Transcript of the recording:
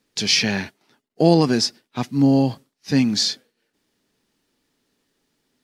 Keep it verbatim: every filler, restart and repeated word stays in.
to share. All of us have more things.